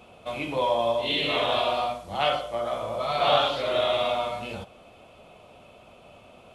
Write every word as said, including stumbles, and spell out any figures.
इव भास्कर